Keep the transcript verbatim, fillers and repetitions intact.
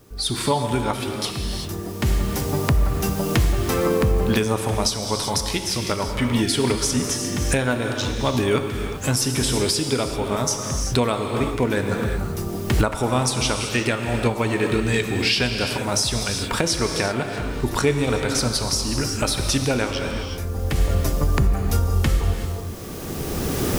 sous forme de graphique. Les informations retranscrites sont alors publiées sur leur site r l r j point b e ainsi que sur le site de la province dans la rubrique pollen. La province se charge également d'envoyer les données aux chaînes d'information et de presse locales pour prévenir les personnes sensibles à ce type d'allergène.